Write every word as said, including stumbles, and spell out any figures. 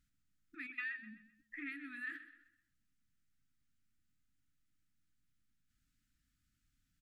بجد حلو ده.